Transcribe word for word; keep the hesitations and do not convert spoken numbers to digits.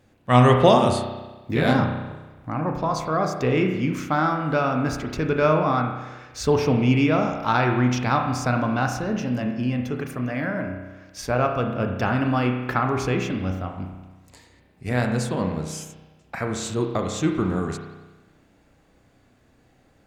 Round of applause. Yeah. yeah. Round of applause for us. Dave, you found uh, Mister Thibodeau on social media. I reached out and sent him a message, and then Ian took it from there and set up a, a dynamite conversation with him. Yeah, and this one was, I was so, I was super nervous.